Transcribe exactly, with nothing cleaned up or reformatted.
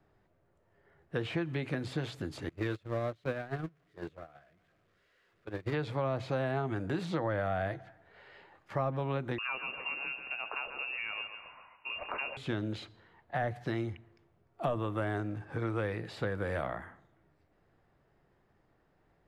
There should be consistency. Here's what I say I am, here's how I act. But if here's what I say I am, and this is the way I act, probably the Christians acting other than who they say they are.